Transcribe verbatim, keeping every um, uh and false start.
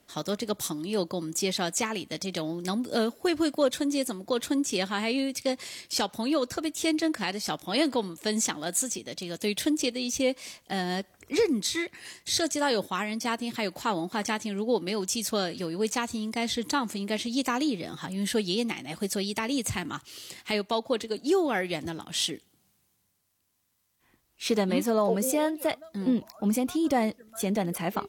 好多这个朋友给我们介绍家里的这种能呃会不会过春节，怎么过春节哈，还有这个小朋友特别天真可爱的小朋友跟我们分享了自己的这个对春节的一些呃认知，涉及到有华人家庭还有跨文化家庭。如果我没有记错，有一位家庭应该是丈夫应该是意大利人哈，因为说爷爷奶奶会做意大利菜嘛，还有包括这个幼儿园的老师。是的，没错了。我们先在嗯，我们先听一段简短的采访。